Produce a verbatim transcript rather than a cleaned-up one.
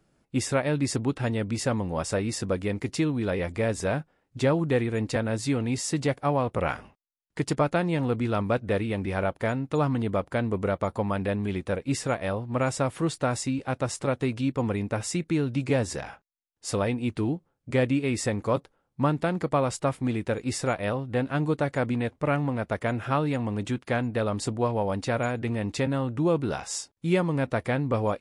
Israel disebut hanya bisa menguasai sebagian kecil wilayah Gaza, jauh dari rencana Zionis sejak awal perang. Kecepatan yang lebih lambat dari yang diharapkan telah menyebabkan beberapa komandan militer Israel merasa frustasi atas strategi pemerintah sipil di Gaza. Selain itu, Gadi Eisenkot, mantan kepala staf militer Israel dan anggota kabinet perang mengatakan hal yang mengejutkan dalam sebuah wawancara dengan Channel dua belas. Ia mengatakan bahwa